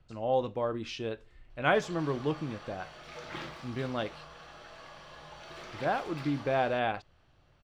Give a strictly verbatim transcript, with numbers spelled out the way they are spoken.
and all the Barbie shit. And I just remember looking at that and being like, that would be badass.